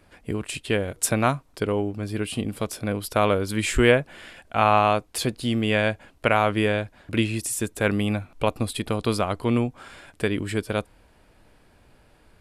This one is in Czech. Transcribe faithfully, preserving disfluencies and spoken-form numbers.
je určitě cena, kterou meziroční inflace neustále zvyšuje. A třetím je právě blížící se termín platnosti tohoto zákonu, který už je teda